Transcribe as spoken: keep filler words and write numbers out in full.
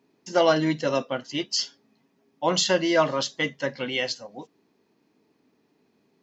Dins de la lluita de partits, on seria el respecte que li és degut?